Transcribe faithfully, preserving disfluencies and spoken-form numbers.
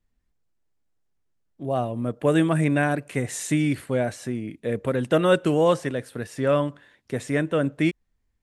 Wow, me puedo imaginar que sí fue así. Eh, por el tono de tu voz y la expresión que siento en ti.